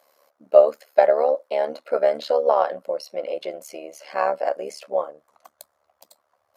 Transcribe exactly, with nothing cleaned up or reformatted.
Both federal and provincial law enforcement agencies have at least one.